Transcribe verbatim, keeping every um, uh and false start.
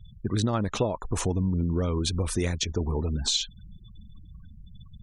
It was nine o'clock before the moon rose above the edge of the wilderness.